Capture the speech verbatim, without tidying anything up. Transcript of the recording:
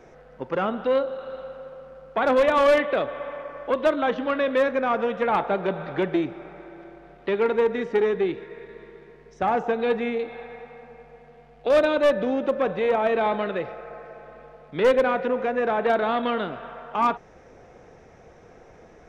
उपरंत पर होया उल्ट, उधर लक्ष्मण ने मेघनाथ नूं चढ़ाता गड्डी टिकट दे दी सिरे दी। साध संगत जी उन्हां दे दूत भज्जे आए रावण दे, मेघनाथ नूं कहंदे राजा रावण आ